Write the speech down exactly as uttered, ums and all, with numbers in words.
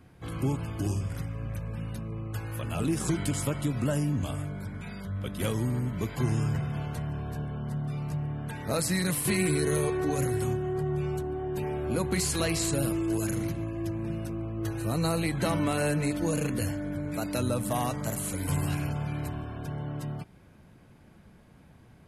ook oor. Van al die goeders wat jou bly maak, wat jou bekoor. As die riviere oorloop, loop die sluise oor. Van al die damme in die oorde, wat hulle water verloor.